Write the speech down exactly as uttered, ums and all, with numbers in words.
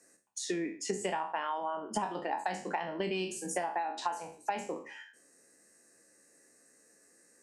to to set up our um, to have a look at our Facebook analytics and set up our advertising for Facebook.